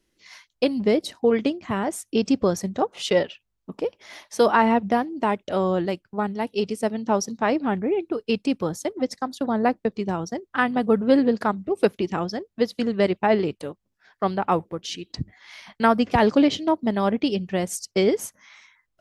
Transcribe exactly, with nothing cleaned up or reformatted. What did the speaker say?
in which holding has eighty percent of share. Okay, so I have done that uh, like one lakh eighty-seven thousand five hundred into eighty percent, which comes to one lakh fifty thousand, and my goodwill will come to fifty thousand, which we'll verify later from the output sheet. Now the calculation of minority interest is